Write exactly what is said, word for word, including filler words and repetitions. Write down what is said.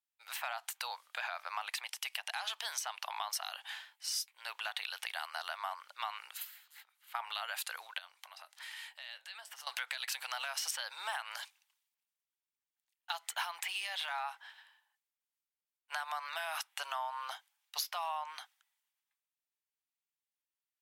För att då behöver man liksom inte tycka att det är så pinsamt om man så här snubblar till lite grann eller man, man famlar efter orden på något sätt. Det mesta sånt brukar liksom kunna lösa sig, men att hantera när man möter någon på stan